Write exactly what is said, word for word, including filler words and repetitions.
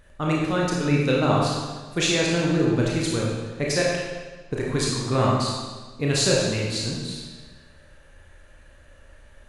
I'm inclined to believe the last, for she has no will but his will, except, with a quizzical glance, in a certain instance.